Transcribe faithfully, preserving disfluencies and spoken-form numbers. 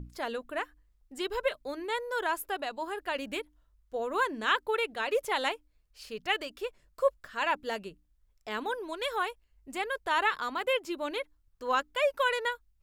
চালকরা যেভাবে অন্যান্য রাস্তা ব্যবহারকারীদের পরোয়া না করে গাড়ি চালায় সেটা দেখে খুব খারাপ লাগে। এমন মনে হয় যেন তারা আমাদের জীবনের তোয়াক্কাই করে না!